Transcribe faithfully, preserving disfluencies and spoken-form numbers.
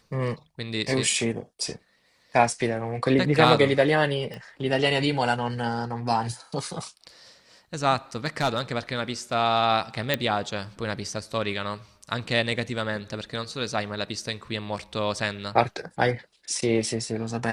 Mm, Quindi è sì. uscito, sì. Caspita, comunque li- diciamo che gli Peccato. italiani, gli italiani ad Imola non, non vanno. Esatto, peccato anche perché è una pista che a me piace, poi una pista storica, no? Anche negativamente, perché non so se sai, ma è la pista in cui è morto Senna. Parte- ai- Sì, sì, sì, lo sapevo.